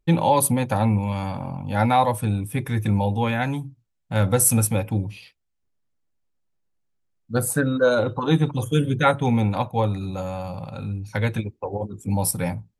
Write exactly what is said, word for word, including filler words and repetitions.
يمكن اه سمعت عنه، آه، يعني اعرف ال- فكرة الموضوع يعني. آه، بس ما سمعتوش. بس ال- طريقة التصوير بتاعته من اقوى ال- الحاجات اللي اتصورت في مصر يعني.